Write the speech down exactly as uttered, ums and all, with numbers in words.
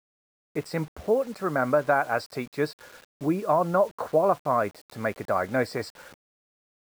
It's important to remember that as teachers, we are not qualified to make a diagnosis.